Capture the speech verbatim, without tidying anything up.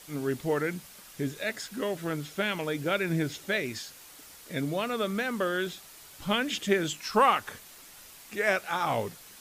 reported his ex-girlfriend's family got in his face, and one of the members punched his truck. Get out.